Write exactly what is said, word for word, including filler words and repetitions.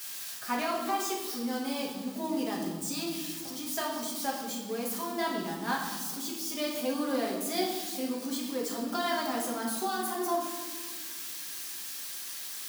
가령 팔십구 년에 유공이라든지 구십삼, 구십사, 구십오에 성남이라나 구십칠에 대우로얄즈 그리고 구십구에 전가량을 달성한 수원 삼성